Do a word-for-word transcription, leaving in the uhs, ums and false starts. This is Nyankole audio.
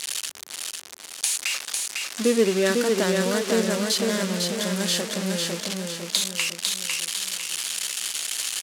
bibiri byakataano ataano munaana kyenda ashatu